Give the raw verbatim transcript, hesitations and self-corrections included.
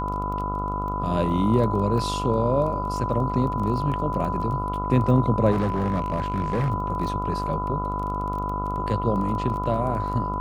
Aí agora é só separar um tempo mesmo e comprar, entendeu? Tô tentando comprar ele agora na parte do inverno, pra ver se o preço cai um pouco. Porque atualmente ele tá